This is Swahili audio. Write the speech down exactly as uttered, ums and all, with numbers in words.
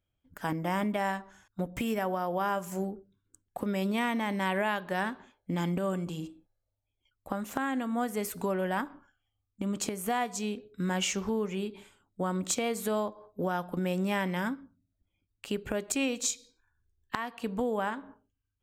kandanda, mpira wa wavu, kumenyana na raga na ndondi. Kwa mfano, Moses Golola ni mchezaji mashuhuri wa mchezo wa kumenyana. Kiprotich Akibua